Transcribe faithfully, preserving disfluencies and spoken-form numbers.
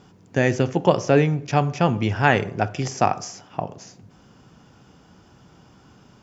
there is a food court selling Cham Cham behind Lakeisha's house